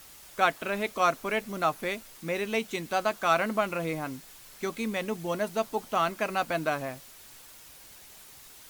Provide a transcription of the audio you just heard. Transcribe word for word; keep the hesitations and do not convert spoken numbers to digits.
ਘਟ ਰਹੇ ਕਾਰਪੋਰੇਟ ਮੁਨਾਫ਼ੇ ਮੇਰੇ ਲਈ ਚਿੰਤਾ ਦਾ ਕਾਰਨ ਬਣ ਰਹੇ ਹਨ ਕਿਉਂਕਿ ਮੈਨੂੰ ਬੋਨਸ ਦਾ ਭੁਗਤਾਨ ਕਰਨਾ ਪੈਂਦਾ ਹੈ।